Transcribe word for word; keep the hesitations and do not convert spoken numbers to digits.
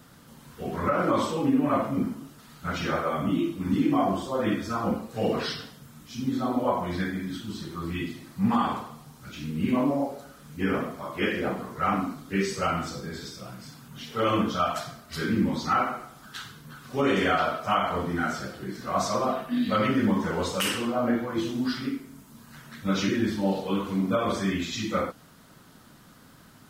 Opravljeno sto milijuna kuna. Znači, a da mi u njima u stvari znamo površno. Znači, mi znamo ovako iz neke diskusije kroz vijeće. Malo. Znači, mi imamo jedan paket, jedan program, pet stranica, deset stranica. Znači, to je ono čak želimo znati koje je ta koordinacija to izglasala, da vidimo te ostale programe koji su ušli. Znači, vidjeli smo, da li se iščitati